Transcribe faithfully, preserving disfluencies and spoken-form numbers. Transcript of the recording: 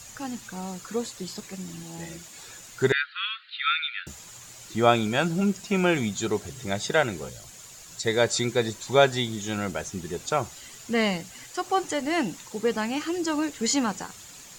하니까 그럴 수도 있었겠네요. 네. 그래서 기왕이면 기왕이면 홈팀을 위주로 베팅하시라는 거예요. 제가 지금까지 두 가지 기준을 말씀드렸죠? 네. 첫 번째는 고배당의 함정을 조심하자.